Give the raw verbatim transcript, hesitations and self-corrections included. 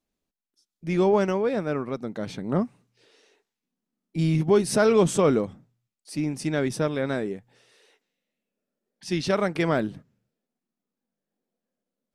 Digo, bueno, voy a andar un rato en kayak, ¿no? Y voy, salgo solo, sin, sin avisarle a nadie. Sí, ya arranqué mal.